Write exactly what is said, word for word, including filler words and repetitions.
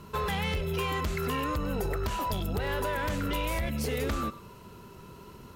make it through, whether near to